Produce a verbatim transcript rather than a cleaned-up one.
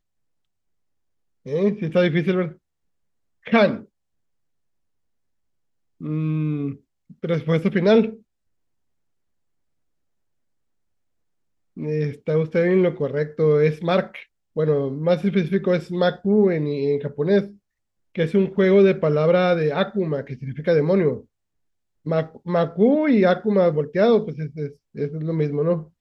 ¿Eh? Sí está difícil, ¿verdad? Han. Mm, respuesta final. Está usted en lo correcto. Es Mark. Bueno, más específico es Maku en, en japonés, que es un juego de palabra de Akuma, que significa demonio. Ma- Maku y Akuma volteado, pues es, es, es lo mismo, ¿no?